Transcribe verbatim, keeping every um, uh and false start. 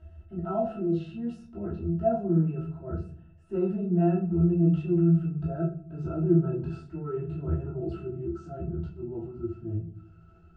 and all for the sheer sport and devilry, of course, saving men, women, and children from death, as other men destroy and kill animals for the excitement of the love of the thing.